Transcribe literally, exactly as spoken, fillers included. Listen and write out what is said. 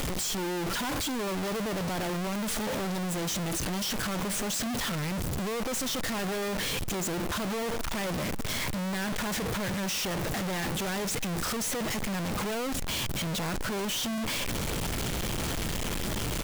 to talk to you a little bit about a wonderful organization that's been in Chicago for some time. Real Business Chicago is a public-private nonprofit partnership that drives inclusive economic growth and job creation.